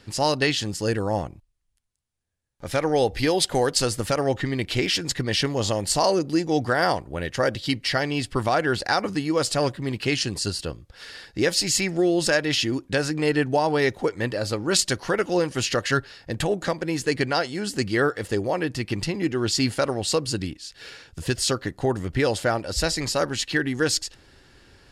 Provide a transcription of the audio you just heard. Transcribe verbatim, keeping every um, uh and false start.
consolidations later on. A federal appeals court says the Federal Communications Commission was on solid legal ground when it tried to keep Chinese providers out of the U S telecommunications system. The F C C rules at issue designated Huawei equipment as a risk to critical infrastructure and told companies they could not use the gear if they wanted to continue to receive federal subsidies. The Fifth Circuit Court of Appeals found assessing cybersecurity risks